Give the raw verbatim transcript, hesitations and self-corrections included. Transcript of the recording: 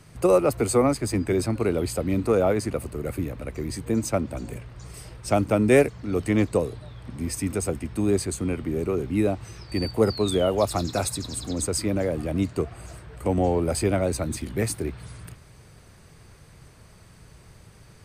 Todas las personas que se interesan por el avistamiento de aves y la fotografía, para que visiten Santander. Santander lo tiene todo, distintas altitudes, es un hervidero de vida, tiene cuerpos de agua fantásticos como esta ciénaga del Llanito, como la ciénaga de San Silvestre.